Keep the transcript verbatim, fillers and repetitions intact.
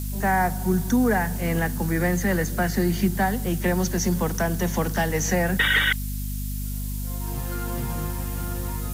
esta cultura en la convivencia del espacio digital y creemos que es importante fortalecer